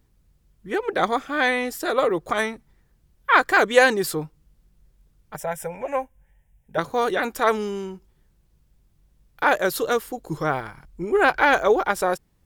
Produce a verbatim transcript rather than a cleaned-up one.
Wiem da hɔ hann sɛ lɔre kwan a kaa biara ni so. Asase mono da hɔ yantam a ɛso afu kuhaa. Nwura a ɛwɔ asase